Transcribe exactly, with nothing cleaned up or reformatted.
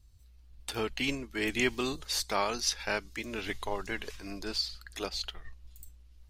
Thirteen variable stars have been recorded in this cluster.